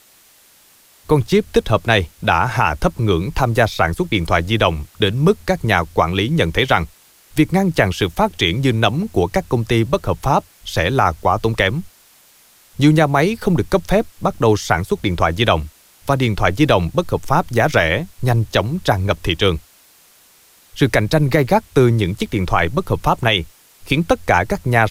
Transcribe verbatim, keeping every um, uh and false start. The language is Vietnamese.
Con chip tích hợp này đã hạ thấp ngưỡng tham gia sản xuất điện thoại di động đến mức các nhà quản lý nhận thấy rằng việc ngăn chặn sự phát triển như nấm của các công ty bất hợp pháp sẽ là quá tốn kém. Nhiều nhà máy không được cấp phép bắt đầu sản xuất điện thoại di động, và điện thoại di động bất hợp pháp giá rẻ nhanh chóng tràn ngập thị trường. Sự cạnh tranh gay gắt từ những chiếc điện thoại bất hợp pháp này khiến tất cả các nhà